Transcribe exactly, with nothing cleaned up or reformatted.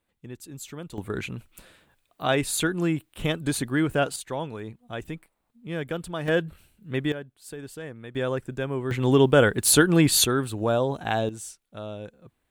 in its instrumental version. I certainly can't disagree with that strongly. I think, yeah, gun to my head, maybe I'd say the same. Maybe I like the demo version a little better. It certainly serves well as uh, a